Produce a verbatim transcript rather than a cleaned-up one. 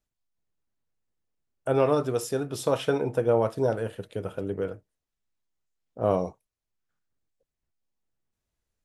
انا راضي، بس يا ريت بسرعه عشان انت جوعتني على الاخر كده، خلي بالك. اه.